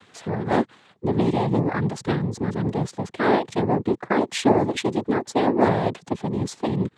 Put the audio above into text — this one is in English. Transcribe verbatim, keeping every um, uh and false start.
So, the reader who understands November's character will be quite sure that she did not say a word the funniest thing.